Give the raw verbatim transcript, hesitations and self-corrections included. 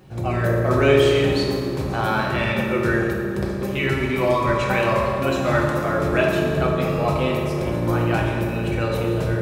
Our, our road shoes, uh, and over here we do all of our trail. Most of our, our reps from the company walk in and say, "My God, you have the most trail shoes I've ever